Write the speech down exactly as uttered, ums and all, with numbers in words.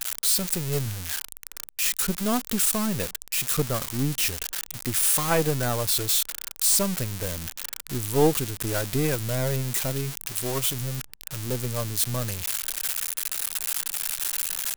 something in her. She could not define it. She could not reach it. It defied analysis. Something, then, revolted at the idea of marrying Cutty, divorcing him, and living on his money.